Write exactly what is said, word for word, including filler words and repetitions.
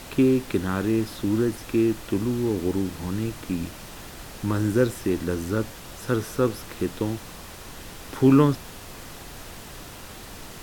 کے کنارے سورج کے طلوع و غروب ہونے کی منظر سے لذت، سرسبز کھیتوں، پھولوں